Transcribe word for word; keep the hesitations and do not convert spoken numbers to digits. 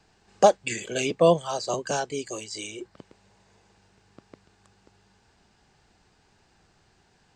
不如你幫下手加啲句子